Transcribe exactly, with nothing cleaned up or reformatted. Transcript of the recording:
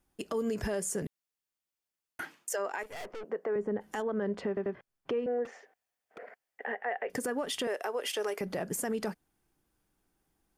the only person. So I, I think that there is an element of games. Because I, I, I watched a I watched a like a, a semi doc